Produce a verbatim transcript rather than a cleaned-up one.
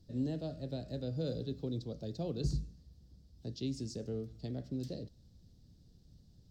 and never, ever, ever heard, according to what they told us, that Jesus ever came back from the dead.